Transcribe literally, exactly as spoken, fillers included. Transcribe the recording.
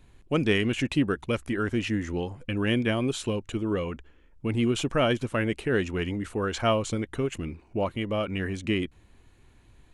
One day Mister Tebrick left the earth as usual and ran down the slope to the road, when he was surprised to find a carriage waiting before his house and a coachman walking about near his gate.